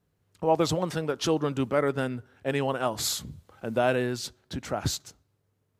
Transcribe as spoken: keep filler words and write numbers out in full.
Well, there's one thing that children do better than anyone else, and that is to trust.